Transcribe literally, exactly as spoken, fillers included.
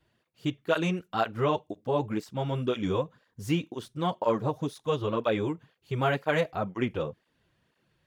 শীতকালীন আৰ্দ্ৰ উপ-গ্ৰীষ্মমণ্ডলীয়, যি উষ্ণ অৰ্ধ-শুষ্ক জলবায়ুৰ সীমাৰেখাৰে আবৃত।